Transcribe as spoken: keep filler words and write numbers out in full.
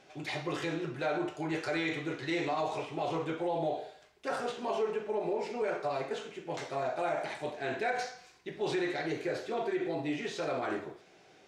وتحب الخير للبلاد وتقول لي قريت ودرت لينا وخرجت ماجور دي برومون. انت خرجت ماجور دي برومون شنو هي القرايه؟ كاسكو تي بونس القرايه؟ القرايه تحفظ ان تاكست يبوزي لك عليه كاستيون تريبوندي جي السلام عليكم.